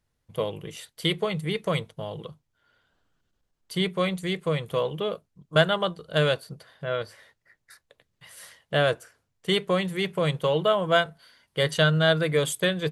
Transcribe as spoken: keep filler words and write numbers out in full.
oldu işte. T-point V-point mi oldu? T-point V-point oldu. Ben ama evet evet evet T-point V-point oldu ama ben geçenlerde gösterince